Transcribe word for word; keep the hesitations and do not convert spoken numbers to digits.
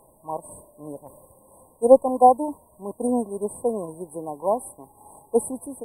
марш мира. И в этом году мы приняли решение единогласно посвятить